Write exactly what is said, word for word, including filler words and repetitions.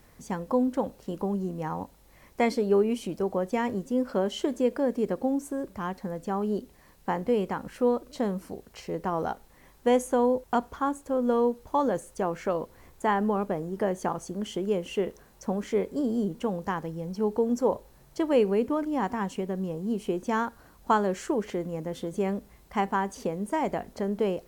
向公众提供疫苗。但是由于许多国家已经和世界各地的公司达成了交易，反对党说政府迟到了。Vassal Apostolopoulos 教授在墨尔本一个小型实验室从事意义重大的研究工作。这位维多利亚大学的免疫学家花了数十年的时间，开发潜在的针对